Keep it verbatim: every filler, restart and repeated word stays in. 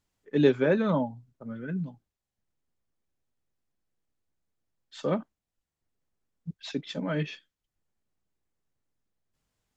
Ele é velho ou não? Tá mais velho não? Só? Pensei que tinha mais.